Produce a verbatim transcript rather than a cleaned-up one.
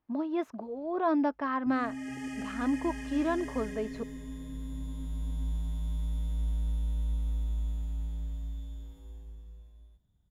म यस घोर अन्धकारमा घामको किरण खोज्दैछु।